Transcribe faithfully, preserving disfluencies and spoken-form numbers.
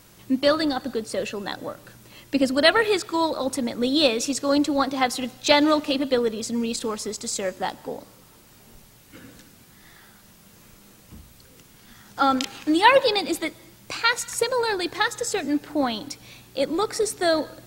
and building up a good social network. Because whatever his goal ultimately is, he's going to want to have sort of general capabilities and resources to serve that goal. Um, and the argument is that past, similarly, past a certain point, it looks as though